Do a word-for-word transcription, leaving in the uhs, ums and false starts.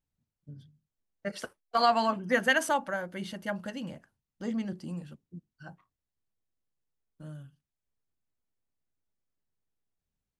É que estalava logo os dedos, era só para, para ir chatear um bocadinho, era. Dois minutinhos. Ah, ah.